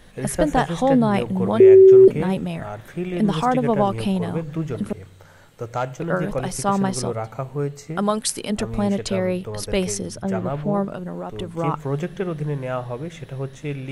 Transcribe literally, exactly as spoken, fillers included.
I spent that whole night in one nightmare, in the heart of a volcano. And from Earth, I saw myself amongst the interplanetary spaces under the form of an eruptive rock.